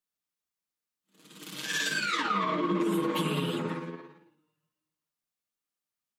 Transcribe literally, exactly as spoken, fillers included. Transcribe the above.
New game.